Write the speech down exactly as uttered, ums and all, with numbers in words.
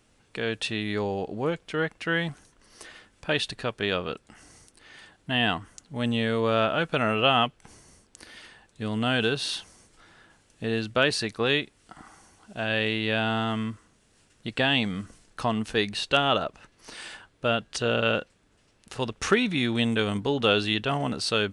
go to your work directory, paste a copy of it. Now, when you uh, open it up, you'll notice it is basically a um, your game config startup. But uh, for the preview window in Bulldozer, you don't want it so